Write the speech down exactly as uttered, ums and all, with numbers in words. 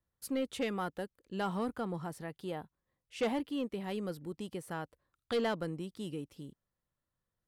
اس نے چھ ماہ تک لاہور کا محاصرہ کیا شہر کی انتہائی مضبوطی کے ساتھ قلعہ بندی کی گئی تھی۔